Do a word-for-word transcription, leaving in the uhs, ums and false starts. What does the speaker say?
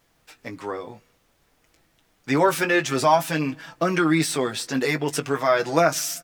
and grow. The orphanage was often under-resourced and able to provide less